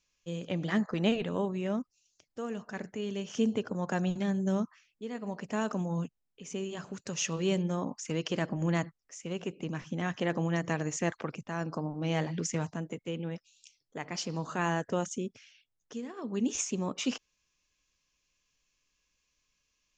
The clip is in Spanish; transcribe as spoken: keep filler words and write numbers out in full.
eh, en blanco y negro, obvio, todos los carteles, gente como caminando, y era como que estaba como ese día justo lloviendo, se ve que era como una, se ve que te imaginabas que era como un atardecer, porque estaban como media las luces bastante tenues, la calle mojada, todo así, quedaba buenísimo. Yo dije,